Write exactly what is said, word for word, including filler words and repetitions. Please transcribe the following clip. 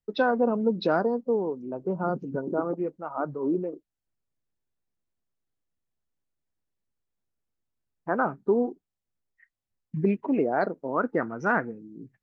सोचा अगर हम लोग जा रहे हैं तो लगे हाथ गंगा में भी अपना हाथ धो ही ले, है ना? तो बिल्कुल यार, और क्या मजा आ जाएगी।